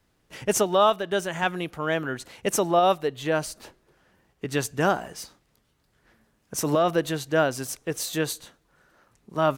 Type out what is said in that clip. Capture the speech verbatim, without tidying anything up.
It's a love that doesn't have any parameters. It's a love that just, it just does. It's a love that just does. It's, it's just love.